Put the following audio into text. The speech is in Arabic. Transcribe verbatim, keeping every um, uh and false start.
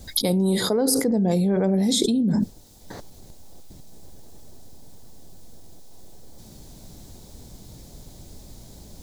يعني خلاص كده ما هي ملهاش قيمة.